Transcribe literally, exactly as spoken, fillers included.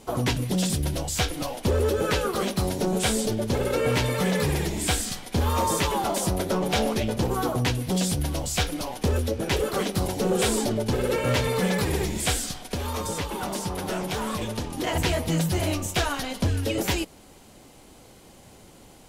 What you sippin' on, sippin' on? Grey Goose, Grey Goose. I'm sippin' on, sippin' on morning. What you sippin' on, sippin' on? Grey Goose, Grey Goose. I'm sippin' on, sippin' on morning. Let's get this thing started. You see.